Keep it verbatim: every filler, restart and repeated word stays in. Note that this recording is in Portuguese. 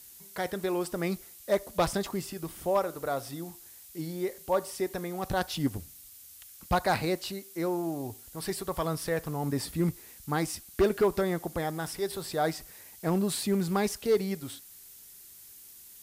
Caetano Veloso também é bastante conhecido fora do Brasil e pode ser também um atrativo. Pacarrete, eu não sei se eu estou falando certo o nome desse filme, mas pelo que eu tenho acompanhado nas redes sociais, é um dos filmes mais queridos